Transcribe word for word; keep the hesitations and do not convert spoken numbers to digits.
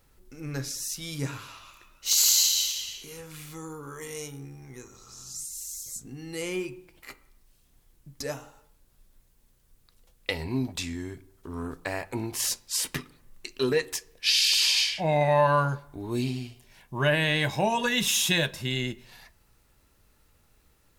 Nasia. Shivering snake. Da. Endurance split. Shh. Or. We. Ray, holy shit, he.